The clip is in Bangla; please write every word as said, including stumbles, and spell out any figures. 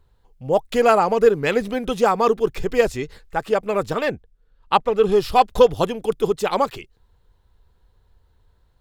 মক্কেল আর আমাদের ম্যানেজমেণ্টও যে আমার ওপর ক্ষেপে আছে তা কি আপনারা জানেন? আপনাদের হয়ে সব ক্ষোভ হজম করতে হচ্ছে আমাকে।